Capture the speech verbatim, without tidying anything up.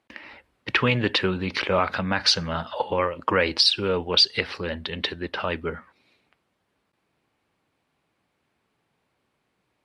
Between the two the Cloaca Maxima or Great Sewer was effluent into the Tiber.